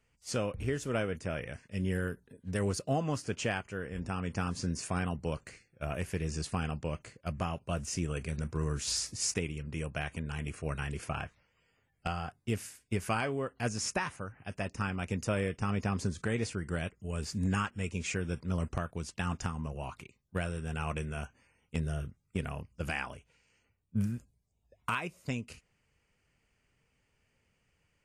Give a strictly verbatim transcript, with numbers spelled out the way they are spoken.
So here's what I would tell you. And you're, there was almost a chapter in Tommy Thompson's final book, uh, if it is his final book, about Bud Selig and the Brewers stadium deal back in ninety-four, ninety-five. Uh, if if I were, as a staffer at that time, I can tell you Tommy Thompson's greatest regret was not making sure that Miller Park was downtown Milwaukee rather than out in the, in the, you know, the valley. I think